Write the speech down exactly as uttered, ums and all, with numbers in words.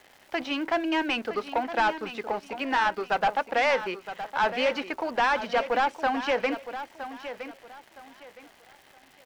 de encaminhamento dos contratos de consignados à data prévia, havia dificuldade de apuração de eventos